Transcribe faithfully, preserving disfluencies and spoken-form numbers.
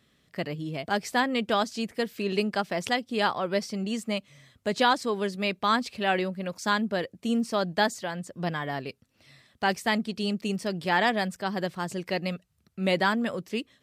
कर रही है। पाकिस्तान ने टॉस जीतकर फील्डिंग का फैसला किया और वेस्टइंडीज ने पचास ओवर्स में पांच खिलाड़ियों के नुकसान पर तीन सौ दस रन बना डाले। पाकिस्तान की टीम तीन सौ ग्यारह रन का हदफ हासिल करने मैदान में उतरी